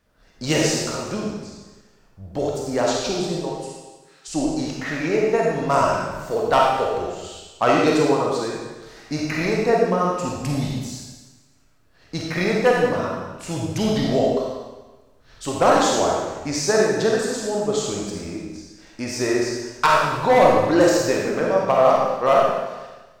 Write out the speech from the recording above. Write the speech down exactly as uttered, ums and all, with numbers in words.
Yes, he can do it, but he has chosen not to. So he created man for that purpose. Are you getting what I'm saying? He created man to do it. He created man to do the work. So that is why he said in Genesis one verse twenty-eight, he says, and God blessed them. Remember Bara, right?